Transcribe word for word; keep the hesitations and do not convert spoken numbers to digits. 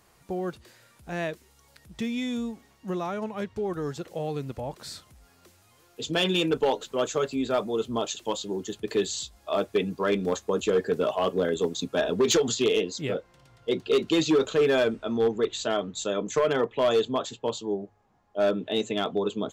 board. Uh, do you rely on Outboard, or is it all in the box? It's mainly in the box, but I try to use Outboard as much as possible, just because I've been brainwashed by Joker that hardware is obviously better, which obviously it is. Yeah. But it, it gives you a cleaner and more rich sound, so I'm trying to apply as much as possible um, anything Outboard as much